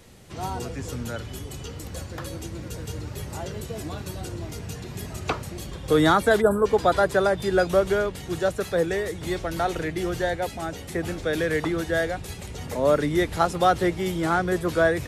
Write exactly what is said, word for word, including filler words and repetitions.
बहुत ही सुंदर। तो यहाँ से अभी हम लोग को पता चला कि लगभग पूजा से पहले ये पंडाल रेडी हो जाएगा, पाँच छः दिन पहले रेडी हो जाएगा। और ये खास बात है कि यहाँ में जो